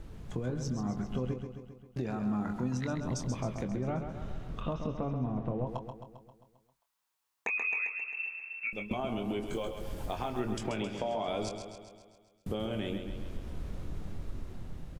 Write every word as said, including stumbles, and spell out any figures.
ويلز مع فيكتوريا مع كوينزلاند أصبحت كبيرة، خاصة مع توقع. At the moment we've got one hundred twenty fires burning